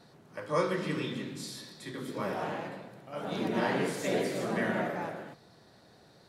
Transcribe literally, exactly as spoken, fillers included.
I pledge allegiance to the flag of the United States of America